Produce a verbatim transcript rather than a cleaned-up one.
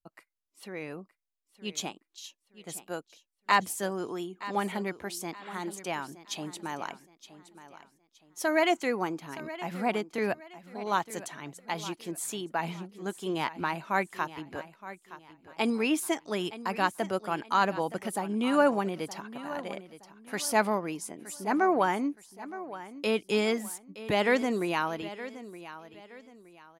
through, you change. This book absolutely one hundred percent hands down changed my life. So I read it through one time. I've read it through lots of times, as you can see by looking at my hard copy book. And recently, I got the book on Audible because I knew I wanted to talk about it for several reasons. Number one, it is better than reality.